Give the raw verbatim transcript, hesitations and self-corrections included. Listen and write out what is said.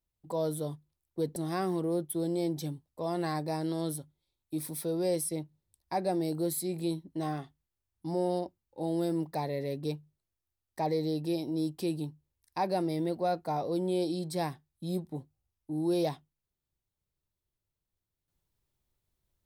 Nke ọzọ kwetu ha hụrụ otu onye njem ka ọ na-aga n'ụzọ. Ifufe wee sị, aga m egosi gị na mụ onwe m karịrị gị karịrị gị n'ike gị. Aga m emekwa ka onye ije a yipụ uwe ya.